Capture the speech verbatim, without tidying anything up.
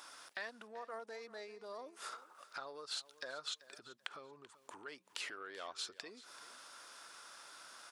And what are they made of? Alice asked in a tone of great curiosity.